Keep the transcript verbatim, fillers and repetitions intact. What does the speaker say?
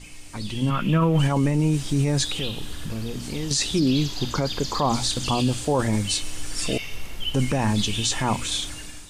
I do not know how many he has killed, but it is he who cut the cross upon the foreheads for the badge of his house.